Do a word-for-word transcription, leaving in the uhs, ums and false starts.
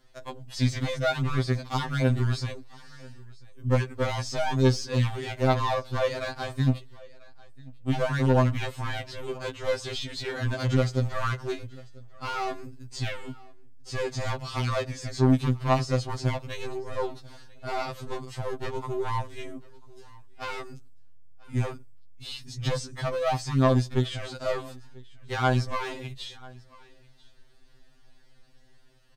C C B is not one hundred percent, I'm one hundred percent. But, but I saw this and we got a lot of play, and I, I think we don't even want to be afraid to address issues here and address them directly um, to, to to help highlight these things so we can process what's happening in the world uh, from, from a biblical worldview. Um, you know, just coming off seeing all these pictures of guys my age.